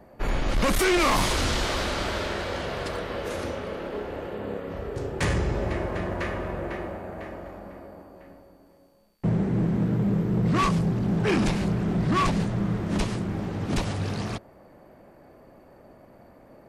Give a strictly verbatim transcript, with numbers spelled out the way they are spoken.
Athena!